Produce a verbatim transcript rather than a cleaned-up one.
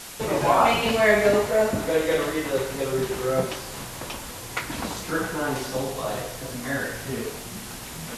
Make him wear a GoPro. You gotta, you gotta read the, you gotta read the drugs. Strychnine sulfide has merit too.